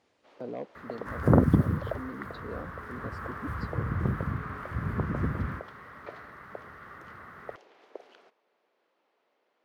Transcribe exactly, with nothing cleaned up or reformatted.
erlaubten dem amerikanischen Militär, in das Gebiet zu rücken.